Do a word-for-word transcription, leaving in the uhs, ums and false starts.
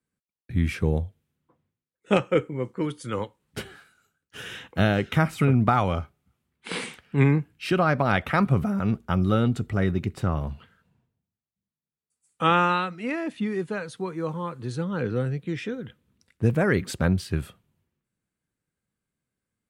Are you sure? No, of course not. uh, Catherine Bauer. Mm. Should I buy a camper van and learn to play the guitar? Um, yeah, if you if that's what your heart desires, I think you should. They're very expensive.